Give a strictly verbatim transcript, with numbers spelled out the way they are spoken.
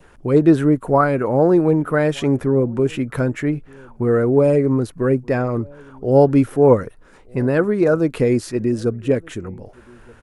Weight is required only when crashing through a bushy country where a wagon must break down all before it. In every other case, it is objectionable.